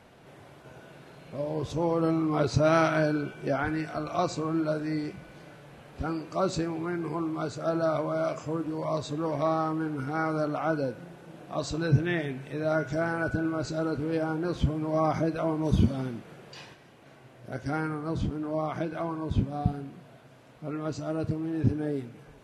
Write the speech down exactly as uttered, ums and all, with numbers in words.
فأصول المسائل يعني الأصل الذي تنقسم منه المسألة ويخرج أصلها من هذا العدد. أصل اثنين إذا كانت المسألة فيها نصف واحد أو نصفان، إذا كان نصف واحد أو نصفان فالمسألة من اثنين.